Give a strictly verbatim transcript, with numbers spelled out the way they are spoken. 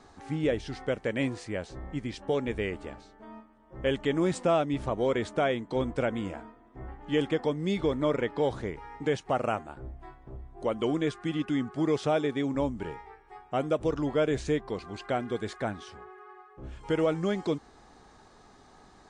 fía en sus pertenencias y dispone de ellas. El que no está a mi favor está en contra mía, y el que conmigo no recoge, desparrama. Cuando un espíritu impuro sale de un hombre, anda por lugares secos buscando descanso, pero al no encontrar